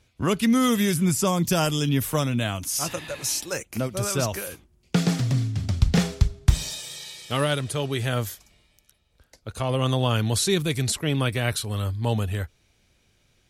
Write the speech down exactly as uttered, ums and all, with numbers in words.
Rookie move using the song title in your front announce. I thought that was slick. Note to self. That was good. All right, I'm told we have a caller on the line. We'll see if they can scream like Axl in a moment here.